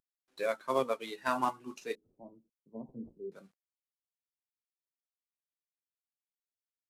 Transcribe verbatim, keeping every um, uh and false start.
der Kavallerie Hermann Ludwig von Wortensleben.